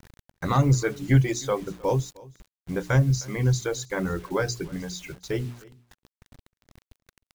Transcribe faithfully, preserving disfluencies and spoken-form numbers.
Among the duties of the post, defense ministers can request administrative